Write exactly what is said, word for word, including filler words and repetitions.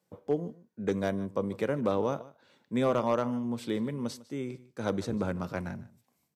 tepung dengan pemikiran bahwa ini orang-orang muslimin mesti kehabisan bahan makanan.